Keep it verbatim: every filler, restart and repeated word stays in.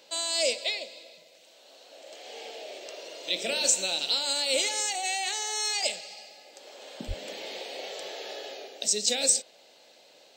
Ай, эй. Прекрасно. Ай-яй-яй-яй. А сейчас